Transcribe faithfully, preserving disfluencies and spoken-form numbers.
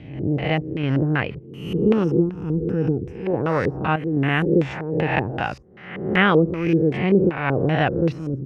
and night. Four hours causing massive backup. Now, with only the ten hours that person was